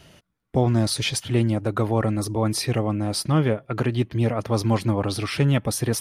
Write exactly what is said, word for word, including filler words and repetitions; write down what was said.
Полное осуществление Договора на сбалансированной основе оградит мир от возможного разрушения посредством